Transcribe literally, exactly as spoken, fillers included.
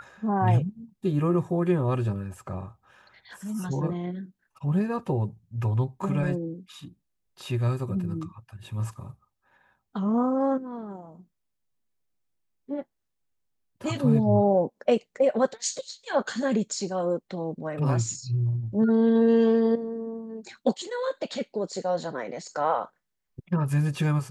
はい。日本っていろいろ方言あるじゃないですか。ありまそれ、すね。それだとどのうくらいん。ち、違うとかってなんかうん。あったりしますか？ああ。え、で例えば、も、え、え、私的にはかなり違うと思いはい、うます。ん。うーん。沖縄って結構違うじゃないですか。いや、全然違います